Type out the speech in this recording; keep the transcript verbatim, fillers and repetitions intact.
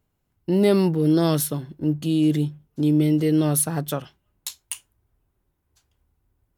Nne m bụ nọọsụ nke iri n'ime ndị nọọsụ a chọrọ.